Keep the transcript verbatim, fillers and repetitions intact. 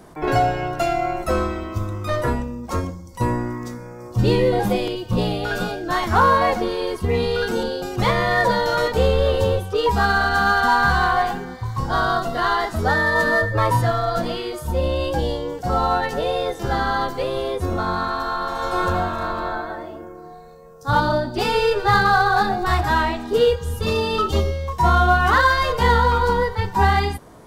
Music in my heart is ringing, melodies divine. Of God's love my soul is singing, for His love is mine. All day long my heart keeps